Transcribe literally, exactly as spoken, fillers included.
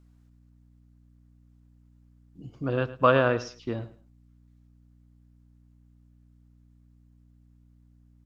Evet, bayağı eski ya.